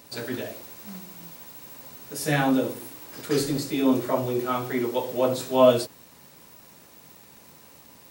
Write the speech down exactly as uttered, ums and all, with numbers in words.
every day. The sound of the twisting steel and crumbling concrete of what once was